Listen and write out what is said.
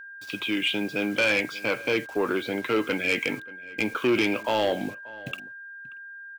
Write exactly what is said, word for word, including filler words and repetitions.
institutions and banks have headquarters in Copenhagen, including Alm.